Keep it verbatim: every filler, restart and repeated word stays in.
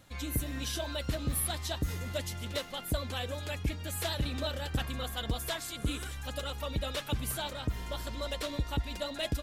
Kinsin nishomete musacha Undachi tibe patsan bayronga kita sari Mara katima sarva sarshidi Katora famida me kapisara Bakhadma metonun kapida meto